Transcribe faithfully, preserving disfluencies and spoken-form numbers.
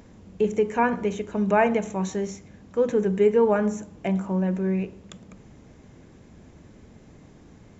If they can't, they should combine their forces, go to the bigger ones and collaborate.